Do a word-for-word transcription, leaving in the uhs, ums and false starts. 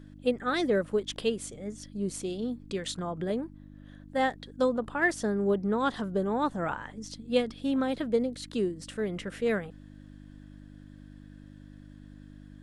In either of which cases, you see, dear Snobling, that though the parson would not have been authorized, yet he might have been excused for interfering.